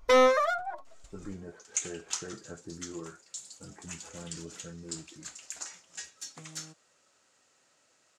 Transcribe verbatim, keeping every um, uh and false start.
Sabina stared straight at the viewer, unconcerned with her nudity.